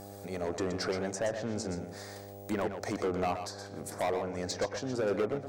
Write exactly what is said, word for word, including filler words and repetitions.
you know, doing training sessions and, you know, people not following the instructions that are given.